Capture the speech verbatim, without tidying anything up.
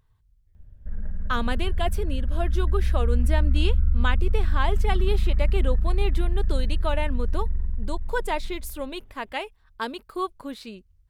আমাদের কাছে নির্ভরযোগ্য সরঞ্জাম দিয়ে মাটিতে হাল চালিয়ে সেটাকে রোপণের জন্য তৈরি করার মতো দক্ষ চাষের শ্রমিক থাকায় আমি খুব খুশি।